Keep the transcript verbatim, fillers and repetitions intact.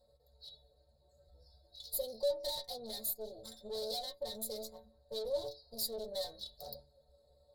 Se encuentra en Brasil, Guayana Francesa, Perú y Surinam.